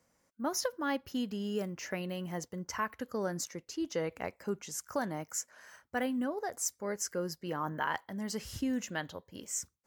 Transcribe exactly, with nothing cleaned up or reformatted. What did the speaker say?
Most of my P D and training has been tactical and strategic at coaches' clinics, but I know that sports goes beyond that, and there's a huge mental piece.